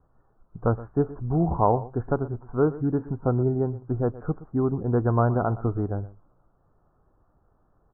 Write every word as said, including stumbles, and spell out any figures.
Das Stift Buchau gestattete zwölf jüdischen Familien, sich als Schutzjuden in der Gemeinde anzusiedeln.